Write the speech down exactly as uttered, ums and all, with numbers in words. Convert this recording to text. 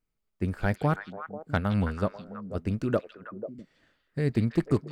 tính khái quát, khả năng mở rộng và tính tự động. Thế thì tính tích cực